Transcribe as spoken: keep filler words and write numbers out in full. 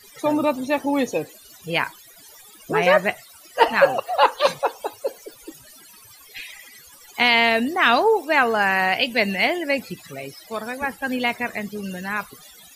Zonder dat we zeggen, hoe is het? Ja. Maar ja, we, nou... uh, nou, wel, uh, ik ben de hele week ziek geweest. Vorige week was ik dan niet lekker en toen daarna